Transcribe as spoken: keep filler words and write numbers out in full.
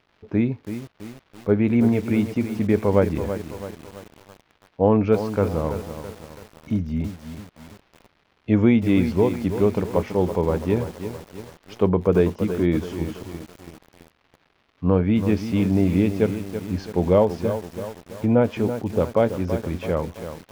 Ты повели мне прийти к тебе по воде. Он же сказал: иди. И, выйдя из лодки, Петр пошел по воде, чтобы подойти к Иисусу. Но, видя сильный ветер, испугался и начал утопать и закричал: